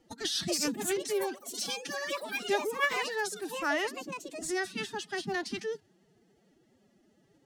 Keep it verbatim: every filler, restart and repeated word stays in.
geschrieben. Mit dem Titel, der Oma hätte das gefallen. Sehr vielversprechender Titel.